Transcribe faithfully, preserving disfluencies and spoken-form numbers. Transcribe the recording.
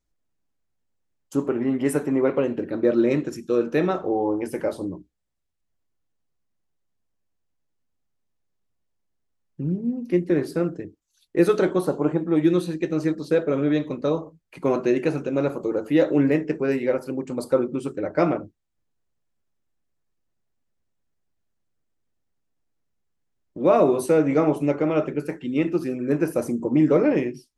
Súper bien. ¿Y esta tiene igual para intercambiar lentes y todo el tema? ¿O en este caso no? Mm, qué interesante. Es otra cosa, por ejemplo, yo no sé qué tan cierto sea, pero a mí me habían contado que cuando te dedicas al tema de la fotografía, un lente puede llegar a ser mucho más caro incluso que la cámara. Wow, o sea, digamos, una cámara te cuesta quinientos y un lente hasta cinco mil dólares.